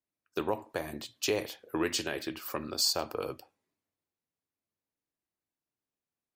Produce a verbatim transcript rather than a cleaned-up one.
The rock band Jet originated from the suburb.